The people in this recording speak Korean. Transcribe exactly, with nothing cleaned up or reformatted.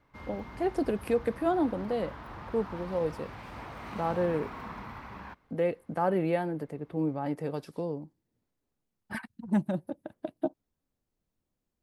어 캐릭터들을 귀엽게 표현한 건데 그걸 보고서 이제 나를 내 나를 이해하는 데 되게 도움이 많이 돼 가지고